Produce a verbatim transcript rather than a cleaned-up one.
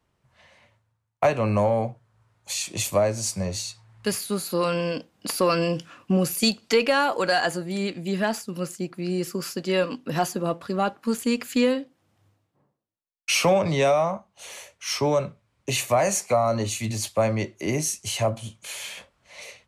I don't know. Ich, ich weiß es nicht. Bist du so ein, so ein Musikdigger? Oder also wie, wie hörst du Musik? Wie suchst du dir, hörst du überhaupt Privatmusik viel? Schon, ja. Schon. Ich weiß gar nicht, wie das bei mir ist. Ich habe